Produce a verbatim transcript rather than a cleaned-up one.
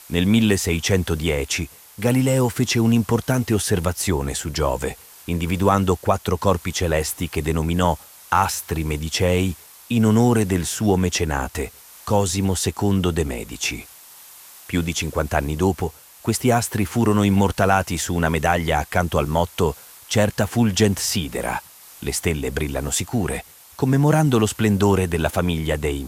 Nel milleseicentodieci Galileo fece un'importante osservazione su Giove, individuando quattro corpi celesti che denominò Astri Medicei in onore del suo mecenate, Cosimo secondo de' Medici. Più di cinquant'anni dopo, questi astri furono immortalati su una medaglia accanto al motto Certa fulgent sidera, le stelle brillano sicure, commemorando lo splendore della famiglia dei